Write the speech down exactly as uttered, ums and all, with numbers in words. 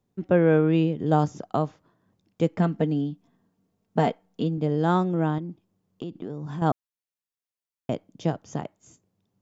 temporary loss of the company, but in the long run it will help at job sites.